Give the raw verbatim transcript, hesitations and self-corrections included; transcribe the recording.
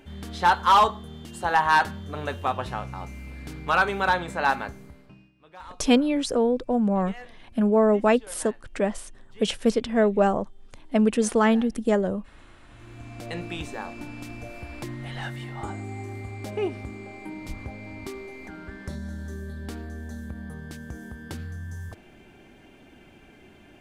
Shout out sa lahat ng nagpapa-shoutout. Maraming maraming salamat. Ten years old or more, and wore a white silk dress which fitted her well, and which was lined with yellow. And peace out. I love you all. Hey.